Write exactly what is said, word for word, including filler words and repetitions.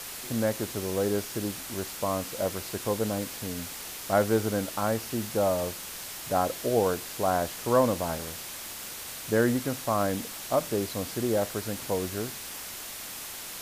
Connected to the latest city response efforts to COVID nineteen by visiting I C gov dot org slash coronavirus. There you can find updates on city efforts and closures,